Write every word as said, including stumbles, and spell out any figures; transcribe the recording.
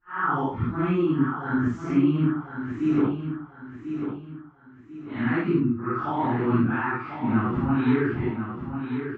out playing on the same field. And I can recall going back, you know, twenty years, you know, twenty years.